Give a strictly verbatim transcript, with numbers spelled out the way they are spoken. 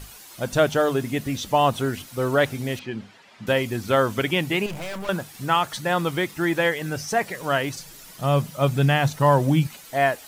a touch early to get these sponsors the recognition they deserve. But again, Denny Hamlin knocks down the victory there in the second race of, of the NASCAR week at